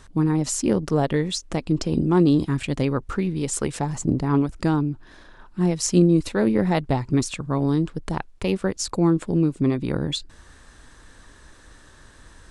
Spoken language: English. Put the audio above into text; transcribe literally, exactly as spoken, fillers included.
When I have sealed letters that contain money after they were previously fastened down with gum, I have seen you throw your head back, Mister Roland, with that favorite scornful movement of yours.